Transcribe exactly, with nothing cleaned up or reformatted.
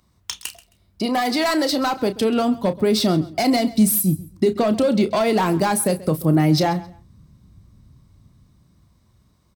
The Nigerian National Petroleum Corporation (N N P C) dey control the oil and gas sector for Naija.